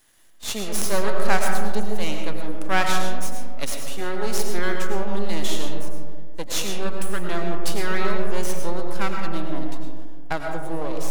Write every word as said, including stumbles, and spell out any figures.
She was so accustomed to think of impressions as purely spiritual monitions that she looked for no material visible accompaniment of the voice.